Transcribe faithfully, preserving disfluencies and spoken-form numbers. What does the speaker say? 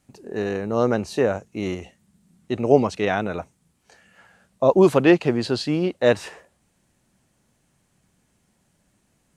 øh, noget, man ser i, i den romerske jernalder. Og ud fra det kan vi så sige, at